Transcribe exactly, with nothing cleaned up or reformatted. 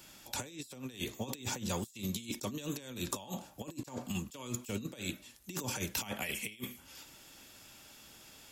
睇起上嚟我哋係有善意咁樣嘅嚟講，我哋就唔再準備，呢個係太危險。